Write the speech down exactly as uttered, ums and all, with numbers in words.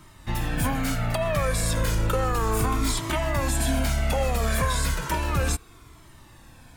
From boys to girls, from girls to boys.